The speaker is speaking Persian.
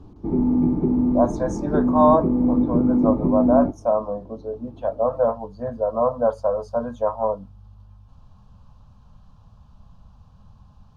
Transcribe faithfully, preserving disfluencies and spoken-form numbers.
دسترسی به کار، کنترل زاد و ولد، سرمایه‌گذاری کلان در حوزه زنان در سراسر جهان